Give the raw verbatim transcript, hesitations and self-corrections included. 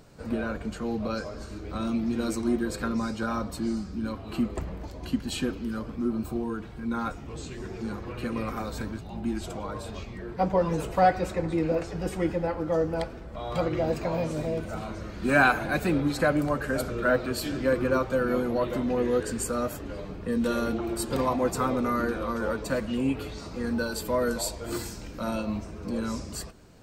get out of control, but um, you know, as a leader, it's kind of my job to you know keep keep the ship you know moving forward and not you know can't let Ohio State just beat us twice. How important is practice going to be this, this week in that regard, not having guys kind of in the head? Yeah, I think we just got to be more crisp in practice. We got to get out there early, walk through more looks and stuff, and uh, spend a lot more time on our, our, our technique. And uh, as far as um, you know.